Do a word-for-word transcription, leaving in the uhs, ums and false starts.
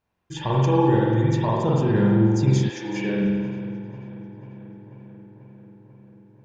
潮州人，明朝政治人物、进士出身。